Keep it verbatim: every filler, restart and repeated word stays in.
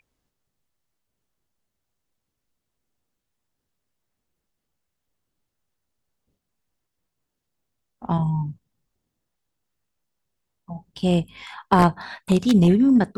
Ờ, ok. Ờ, thế thì nếu như mà